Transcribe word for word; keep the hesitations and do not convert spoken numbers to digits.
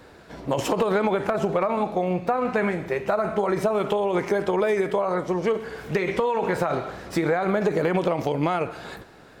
Nosotros tenemos que estar superándonos constantemente, estar actualizados de todos los decretos ley, de todas las resoluciones, de todo lo que sale, si realmente queremos transformar